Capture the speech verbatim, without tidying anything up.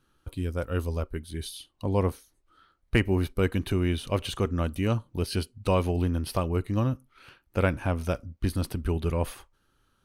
Yeah, that overlap exists. A lot of people we've spoken to is, I've just got an idea, let's just dive all in and start working on it. They don't have that business to build it off.